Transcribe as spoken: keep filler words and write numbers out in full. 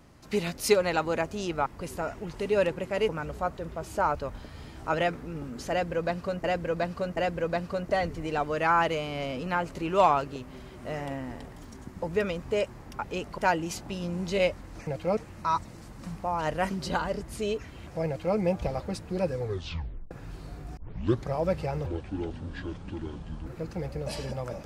Ispirazione lavorativa, questa ulteriore precarietà come hanno fatto in passato, avrebbe, sarebbero, ben, sarebbero, ben, sarebbero ben contenti di lavorare in altri luoghi, eh, ovviamente, e li spinge a un po' arrangiarsi. Poi naturalmente alla questura devono essere le prove che hanno maturato un certo reddito, perché altrimenti non si rinnova.